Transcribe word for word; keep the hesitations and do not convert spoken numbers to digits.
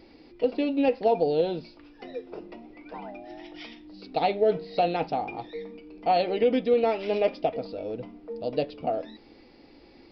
Let's see what the next level is. Skyward Sonata. Alright, we're gonna be doing that in the next episode. Well, next part.